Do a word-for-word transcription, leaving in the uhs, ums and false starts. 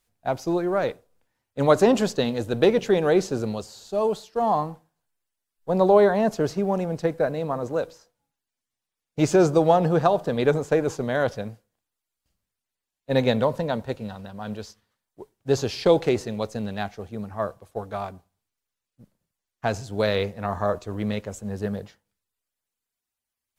Absolutely right. And what's interesting is the bigotry and racism was so strong, when the lawyer answers, he won't even take that name on his lips. He says the one who helped him. He doesn't say the Samaritan. And again, don't think I'm picking on them. I'm just, this is showcasing what's in the natural human heart before God has his way in our heart to remake us in his image.